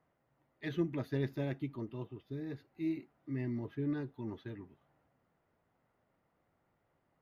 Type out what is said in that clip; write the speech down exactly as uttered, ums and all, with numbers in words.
Es un placer estar aquí con todos ustedes y me emociona conocerlos.